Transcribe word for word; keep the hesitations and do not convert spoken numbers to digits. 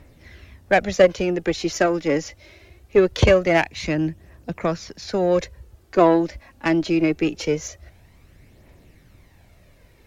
representing the British soldiers who were killed in action across Sword, Gold and Juno beaches.